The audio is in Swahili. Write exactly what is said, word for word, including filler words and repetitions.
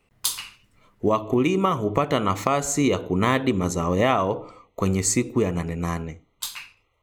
Wakulima hupata nafasi ya kunadi mazao yao kwenye siku ya nane nane.